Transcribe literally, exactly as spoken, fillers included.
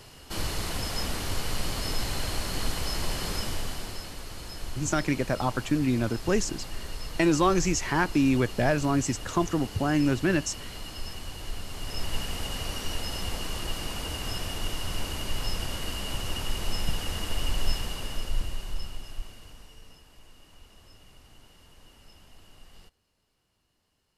He's not going to get that opportunity in other places. And as long as he's happy with that, as long as he's comfortable playing those minutes,